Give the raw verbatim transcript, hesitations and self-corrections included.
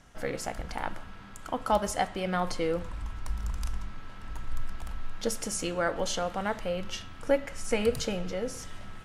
for your second tab. I'll call this F B M L two just to see where it will show up on our page. Click Save Changes.